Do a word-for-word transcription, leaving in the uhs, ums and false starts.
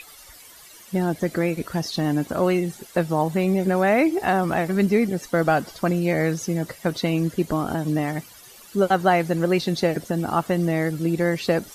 Yeah, that's a great question. It's always evolving in a way. Um, I've been doing this for about twenty years, you know, coaching people on their love lives and relationships and often their leaderships